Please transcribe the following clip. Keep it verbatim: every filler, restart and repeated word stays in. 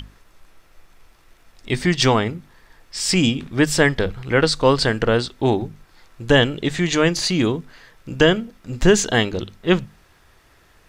If you join C with center, let us call center as O, then if you join C O, then this angle, if